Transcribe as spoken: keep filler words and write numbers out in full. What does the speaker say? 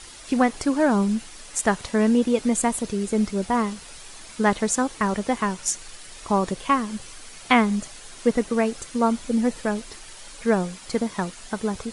She went to her own, stuffed her immediate necessities into a bag, let herself out of the house, called a cab, and, with a great lump in her throat, drove to the help of Letty.